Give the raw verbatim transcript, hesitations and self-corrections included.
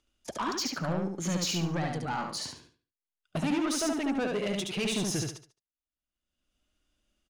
The article that you read about. I think it was something about the education system.